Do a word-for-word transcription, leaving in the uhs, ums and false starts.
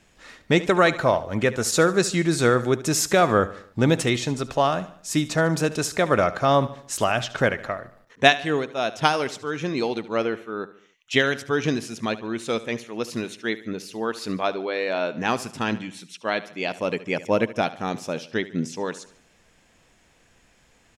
Make the right call and get the service you deserve with Discover. Limitations apply. See terms at discover.com slash credit card. Back here with uh, Tyler Spurgeon, the older brother for Jared Spurgeon. This is Michael Russo. Thanks for listening to Straight from the Source. And by the way, uh, now's the time to subscribe to The Athletic, theathletic.com slash straight from the source.